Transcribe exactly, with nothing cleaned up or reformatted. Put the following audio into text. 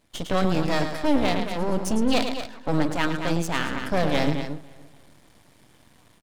十多年的客人服务经验，我们将分享客人